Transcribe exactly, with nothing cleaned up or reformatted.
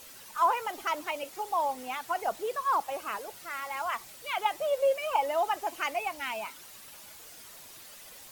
เอาให้มันทันภายในชั่วโมงเนี้ยเพราะเดี๋ยวพี่ต้องออกไปหาลูกค้าแล้วอ่ะเนี่ยเดี๋ยวพี่พี่ไม่เห็นเลยว่ามันจะทันได้ยังไงอ่ะ